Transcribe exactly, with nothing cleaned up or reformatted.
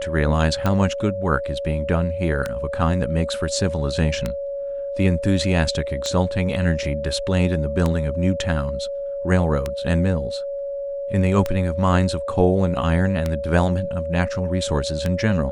to realize how much good work is being done here, of a kind that makes for civilization. The enthusiastic, exulting energy displayed in the building of new towns, railroads, and mills, in the opening of mines of coal and iron, and the development of natural resources in general.